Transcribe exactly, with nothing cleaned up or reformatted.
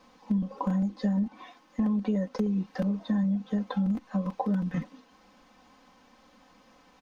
kumurwanya cyane yaramubwiye ati “Ibitabo byanyu byatumye abakurambere